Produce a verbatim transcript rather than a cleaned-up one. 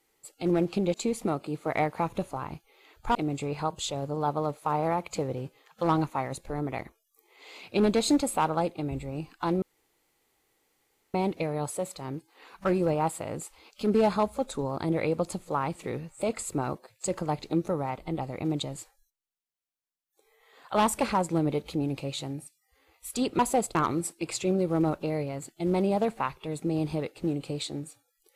and when conditions too smoky for aircraft to fly, proper imagery helps show the level of fire activity along a fire's perimeter. In addition to satellite imagery, unmanned aerial systems, or U A Ss, can be a helpful tool and are able to fly through thick smoke to collect infrared and other images. Alaska has limited communications. Steep processed mountains, extremely remote areas, and many other factors may inhibit communications.